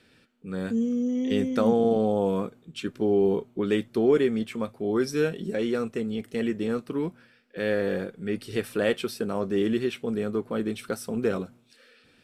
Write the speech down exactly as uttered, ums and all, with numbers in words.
né? Hum. Então, tipo, o leitor emite uma coisa e aí a anteninha que tem ali dentro é, meio que reflete o sinal dele respondendo com a identificação dela.